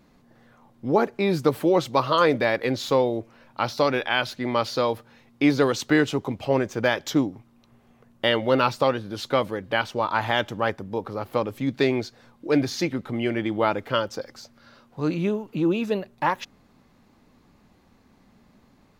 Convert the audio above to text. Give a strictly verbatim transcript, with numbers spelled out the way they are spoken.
What is the force behind that? And so I started asking myself, is there a spiritual component to that too? And when I started to discover it, that's why I had to write the book, because I felt a few things in the secret community were out of context. Well, you, you even actually